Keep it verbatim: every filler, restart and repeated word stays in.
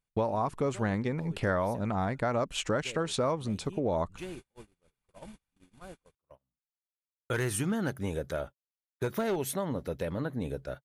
Well, off goes Rangan, and Carol and I got up, stretched ourselves, and took a walk. Резюме на книгата. Каква е основната тема на книгата?